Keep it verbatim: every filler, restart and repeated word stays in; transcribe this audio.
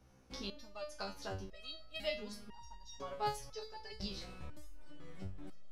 ընդունված կարծրատիպերին ի վեր ուսումնախանշմարված ճակատագիր։